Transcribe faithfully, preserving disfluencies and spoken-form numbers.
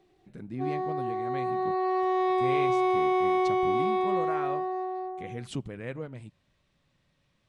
Entendí bien cuando llegué a México, que es que el Chapulín Colorado, que es el superhéroe mexicano,